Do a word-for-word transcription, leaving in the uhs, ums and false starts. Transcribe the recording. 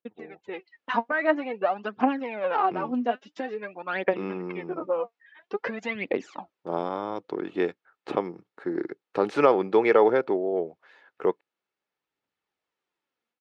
그치, 그치. 다 빨간색인데 나 혼자 파란색이면 '아 나 음. 혼자 뒤처지는구나.' 약간 이런 느낌이 음. 들어서 또 그 재미가 있어. 아 또 이게 참 그 단순한 운동이라고 해도 그렇